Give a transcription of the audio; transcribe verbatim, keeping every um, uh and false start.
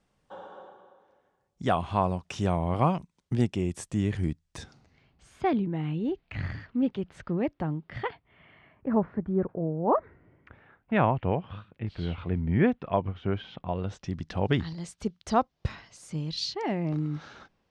Ja, hallo Chiara, wie geht's dir heute? Salut Mike, mir geht's gut, danke. Ich hoffe dir auch. Ja, doch. Ich bin ein bisschen müde, aber sonst alles tippitoppi. Alles tipptopp, sehr schön.